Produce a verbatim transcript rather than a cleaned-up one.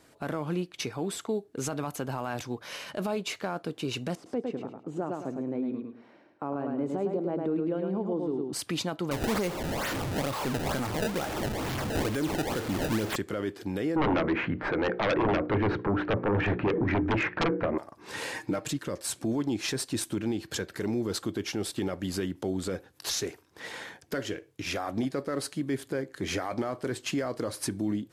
Rohlík či housku za dvacet haléřů. Vajíčka totiž bez pečiva zásadně nejím. Ale nezajdeme do jídelního vozu, spíš na tu večeři. Trochu na hrdle. Lidem však musíme připravit nejen na vyšší ceny, ale i na to, že spousta položek je už vyškrtaná. Například z původních šesti studených předkrmů ve skutečnosti nabízejí pouze tři. Takže žádný tatarský biftek, žádná treščí játra s cibulí